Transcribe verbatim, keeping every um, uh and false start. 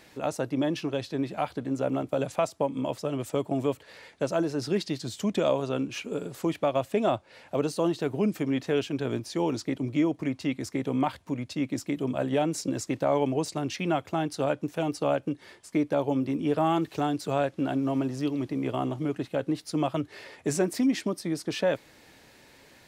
Assad die Menschenrechte nicht achtet in seinem Land, weil er Fassbomben auf seine Bevölkerung wirft. Das alles ist richtig, das tut er auch, ist ein äh, furchtbarer Finger. Aber das ist doch nicht der Grund für militärische Intervention. Es geht um Geopolitik, es geht um Machtpolitik, es geht um Allianzen, es geht darum, Russland, China klein zu halten, fernzuhalten. Es geht darum, den Iran klein zu halten, eine Normalisierung mit dem Iran nach Möglichkeit nicht zu machen. Es ist ein ziemlich schmutziges Geschäft.